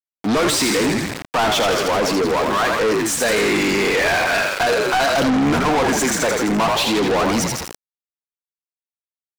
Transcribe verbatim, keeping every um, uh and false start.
low ceiling, franchise-wise, year one, right? It's a, uh, a, a, a no one is expecting much year one. He's